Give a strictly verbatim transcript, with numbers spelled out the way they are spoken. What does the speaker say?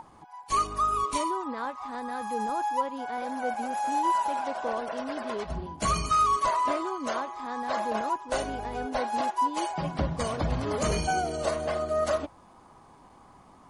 Hello Narthana, do not worry, I am with you, please pick the call immediately. Hello Narthana, do not worry, I am with you, please pick the call immediately.